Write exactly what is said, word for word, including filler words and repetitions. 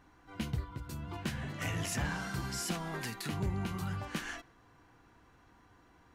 Elsa sans détour.